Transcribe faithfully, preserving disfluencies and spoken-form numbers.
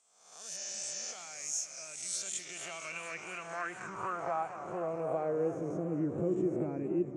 You guys uh, do such a good job. I know, like when Amari Cooper got coronavirus and some of your coaches got it. it